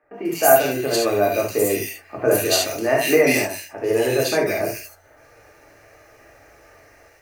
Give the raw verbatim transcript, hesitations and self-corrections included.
Tisztáltan is nagyon megvert a férj a feleségével. Ne? Miért ne? Hát egy rendetet megvert.